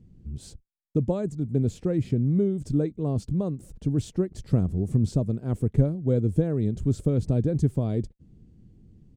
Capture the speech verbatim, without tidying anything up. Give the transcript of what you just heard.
The Biden administration moved late last month to restrict travel from southern Africa, where the variant was first identified.